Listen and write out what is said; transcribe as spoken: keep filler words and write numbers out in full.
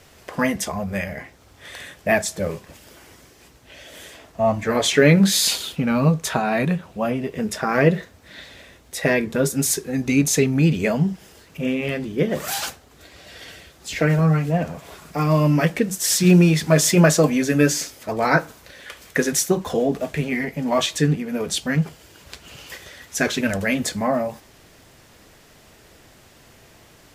print on there. That's dope. Um, drawstrings, you know, tied, white and tied. Tag does indeed say medium. And yeah, let's try it on right now. Um, I could see me, I see myself using this a lot because it's still cold up here in Washington, even though it's spring. It's actually going to rain tomorrow.